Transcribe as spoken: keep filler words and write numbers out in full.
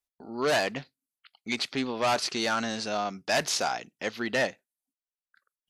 read H P Blavatsky on his um, bedside every day.